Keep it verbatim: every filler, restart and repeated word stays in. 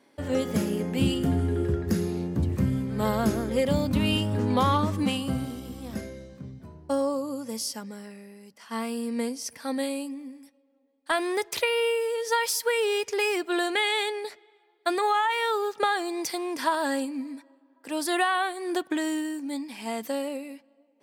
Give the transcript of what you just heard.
Wherever they be, dream a little dream of me. Oh, the summertime is coming, and the trees are sweetly blooming, and the wild mountain thyme grows around the blooming heather.